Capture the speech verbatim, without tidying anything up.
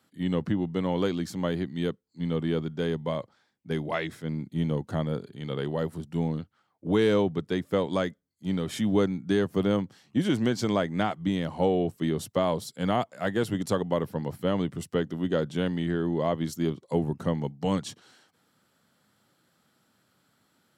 you know, people been on lately. Somebody hit me up, you know, the other day about their wife and, you know, kind of, you know, their wife was doing well, but they felt like, you know, she wasn't there for them. You just mentioned, like, not being whole for your spouse. And I, I guess we could talk about it from a family perspective. We got Jeremy here, who obviously has overcome a bunch.